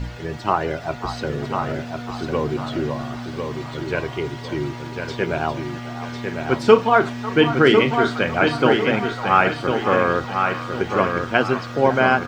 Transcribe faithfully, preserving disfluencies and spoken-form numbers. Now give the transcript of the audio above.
an entire episode, entire episode devoted to, uh, devoted to, dedicated to Tim Allen. But so far it's been pretty so interesting. I still think I prefer, I prefer the Drunken Peasants format.